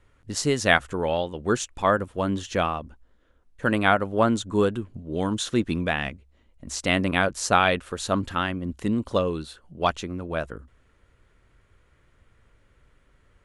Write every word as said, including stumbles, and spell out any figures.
This is, after all, the worst part of one's job, turning out of one's good, warm sleeping bag and standing outside for some time in thin clothes, watching the weather.